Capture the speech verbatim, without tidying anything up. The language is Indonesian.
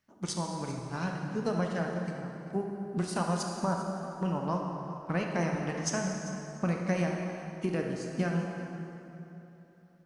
bersama pemerintah dan juga masyarakat yang mampu bersama-sama menolong mereka yang ada di sana, mereka yang tidak bisa, yang